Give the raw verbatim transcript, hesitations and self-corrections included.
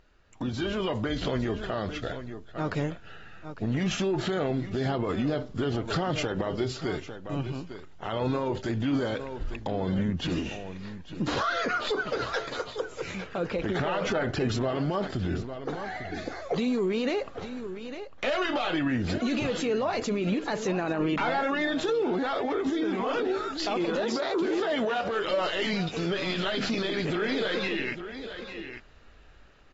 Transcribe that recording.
Residuals are based on your contract. Okay. Okay. When you shoot a film, they have a you have there's a contract about this thick. Mm-hmm. I don't know if they do that on YouTube. Okay. The contract takes about a month to do. Do you read it? Do you read it? Everybody reads it. You give it to your lawyer to read it. You're not sitting down and reading it. I gotta read it too. What if he's money? Okay, that's right. You ain't rapper uh, eighty, nineteen eighty-three that year.